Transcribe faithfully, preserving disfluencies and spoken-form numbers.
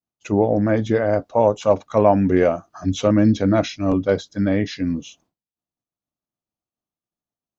to all major airports of Colombia and some international destinations.